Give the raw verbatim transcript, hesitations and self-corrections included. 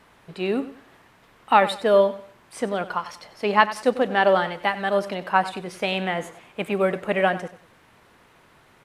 do are still similar cost. So you have to still put metal on it. That metal is going to cost you the same as if you were to put it onto